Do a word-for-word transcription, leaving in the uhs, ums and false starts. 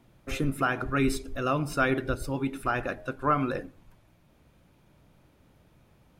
Russian flag raised alongside the Soviet flag at the Kremlin.